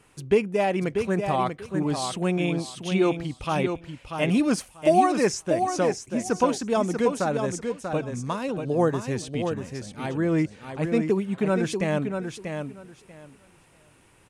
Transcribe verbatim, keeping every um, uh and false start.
Big Daddy McClintock, McClintock who was swinging, was swinging G O P pipe, G O P pipe, and he was for he was this thing. For so this he's supposed so to be on the good side of this. But this. my but Lord, my is his speech. Lord is his speech. I really, I, really, I think that we, you can I understand. You can understand.